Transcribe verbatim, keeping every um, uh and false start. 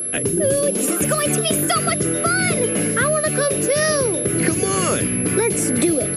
Ooh, this is going to be so much fun! I want to come too! Come on! Let's do it.